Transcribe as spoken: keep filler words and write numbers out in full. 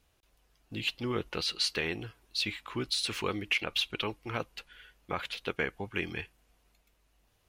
Nicht nur, dass Stein sich kurz zuvor mit Schnaps betrunken hat, macht dabei Probleme.